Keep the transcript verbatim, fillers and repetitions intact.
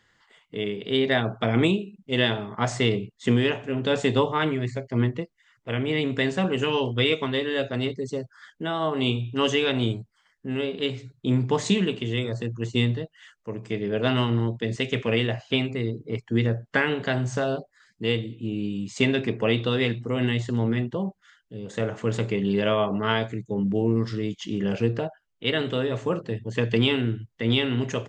Eh, era, para mí, era hace, si me hubieras preguntado hace dos años exactamente, para mí era impensable. Yo veía cuando él era candidato y decía, no, ni, no llega ni, no, es imposible que llegue a ser presidente, porque de verdad no, no pensé que por ahí la gente estuviera tan cansada de él, y siendo que por ahí todavía el PRO en ese momento, eh, o sea, la fuerza que lideraba Macri con Bullrich y Larreta, eran todavía fuertes, o sea, tenían, tenían mucho